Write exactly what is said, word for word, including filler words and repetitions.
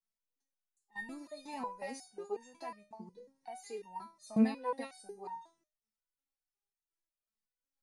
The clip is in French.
Un ouvrier en veste le rejeta du coude, assez loin, sans même l'apercevoir.